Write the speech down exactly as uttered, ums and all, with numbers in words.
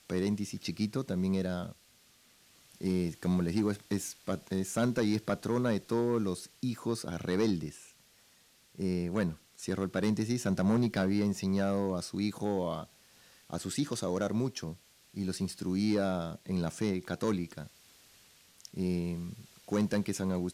paréntesis chiquito, también era, eh, como les digo, es, es, es santa y es patrona de todos los hijos rebeldes. Eh, bueno, cierro el paréntesis. Santa Mónica había enseñado a su hijo, a, a sus hijos a orar mucho y los instruía en la fe católica. Eh, cuentan que San Agustín